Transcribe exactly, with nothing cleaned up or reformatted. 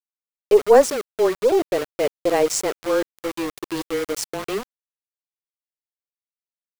It wasn't for your benefit that I sent word for you to be here this morning.